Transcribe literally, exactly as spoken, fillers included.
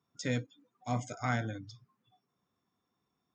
tip of the island.